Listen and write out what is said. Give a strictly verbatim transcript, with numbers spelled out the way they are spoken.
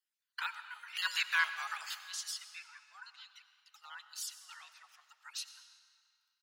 Governor Lillie Barbarow of Mississippi reportedly declined a similar offer from the president.